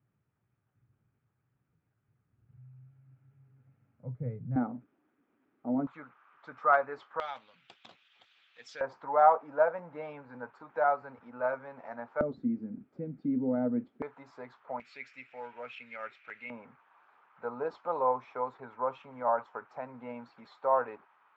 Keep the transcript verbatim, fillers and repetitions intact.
Okay, now I want you to try this problem. It says throughout eleven games in the two thousand eleven N F L season, Tim Tebow averaged fifty-six point six four rushing yards per game. The list below shows his rushing yards for ten games he started